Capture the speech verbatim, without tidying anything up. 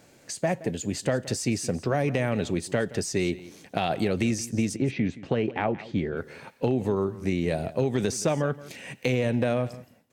expected, as we start to see some dry down, as we start to see, uh, you know, these these issues play out here over the uh, over the summer, and uh,